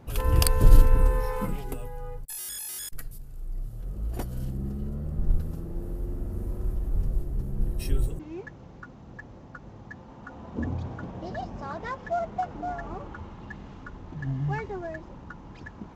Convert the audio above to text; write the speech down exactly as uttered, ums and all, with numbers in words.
She was. Hmm? Did you saw that photo? No. Mm-hmm. Where the word?